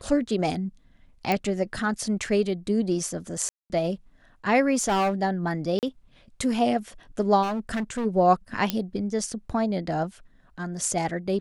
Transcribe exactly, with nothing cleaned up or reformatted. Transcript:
clergyman. After the concentrated duties of the Sunday, I resolved on Monday to have the long country walk I had been disappointed of on the Saturday